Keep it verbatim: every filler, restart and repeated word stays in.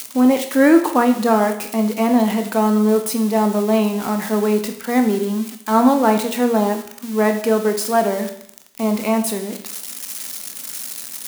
When it grew quite dark and Anna had gone lilting down the lane on her way to prayer meeting, Alma lighted her lamp, read Gilbert's letter, and answered it.